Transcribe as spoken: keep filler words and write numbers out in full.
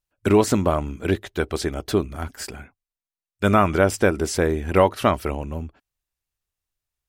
Rosenbaum ryckte på sina tunna axlar. Den andra ställde sig rakt framför honom